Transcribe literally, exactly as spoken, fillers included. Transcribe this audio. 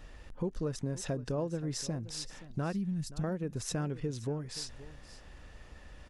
Hopelessness had dulled every sense, not even a start at the sound of his voice.